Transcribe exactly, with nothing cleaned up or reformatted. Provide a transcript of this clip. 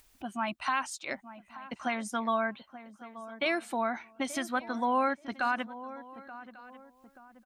of my pasture, declares the Lord. Therefore, this is what the Lord, the God of